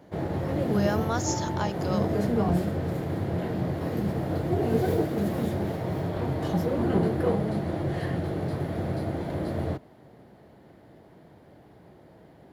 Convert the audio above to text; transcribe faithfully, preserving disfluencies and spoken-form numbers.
Where must I go?